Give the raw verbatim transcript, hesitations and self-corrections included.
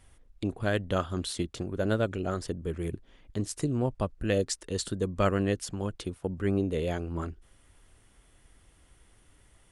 inquired Durham, sitting with another glance at Beryl, and still more perplexed as to the baronet's motive for bringing the young man.